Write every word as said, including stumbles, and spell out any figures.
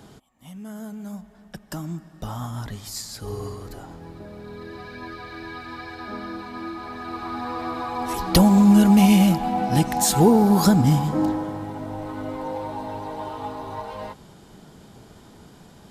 Di mano accampare soda Wie donger meer liegt zwoegen meer